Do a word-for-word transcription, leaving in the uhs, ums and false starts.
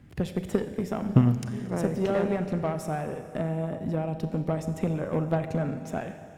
perspektiv liksom. Mm. Så att jag vill egentligen bara så här, eh, göra typ en Bryson Tiller och verkligen så här,